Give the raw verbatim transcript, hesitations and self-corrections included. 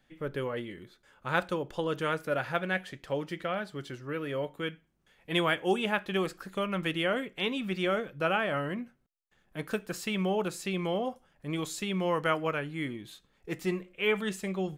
do I use? I have to apologize that I haven't actually told you guys, which is really awkward. Anyway, all you have to do is click on a video, any video that I own, and click the see more to see more, and you'll see more about what I use. It's in every single